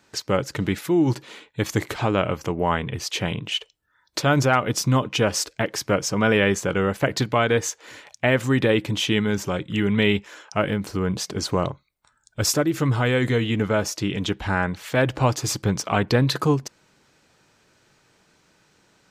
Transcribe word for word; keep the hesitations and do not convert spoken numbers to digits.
Experts can be fooled if the colour of the wine is changed. Turns out it's not just expert sommeliers that are affected by this. Everyday consumers like you and me are influenced as well. A study from Hyogo University in Japan fed participants identical